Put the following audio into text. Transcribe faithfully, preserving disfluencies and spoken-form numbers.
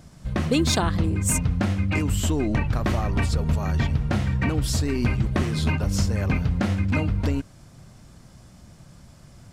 Ben Charles. Eu sou o cavalo selvagem, não sei o peso da sela, não tenho